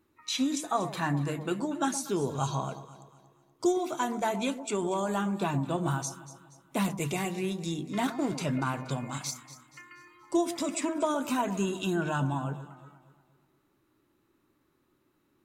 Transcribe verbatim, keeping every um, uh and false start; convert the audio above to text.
چیست آکنده بگو مصدوق حال. گفت اندر یک جوالم گندم است، در دگر ریگی نه قوت مردم است. گفت تو چون بار کردی این رمال؟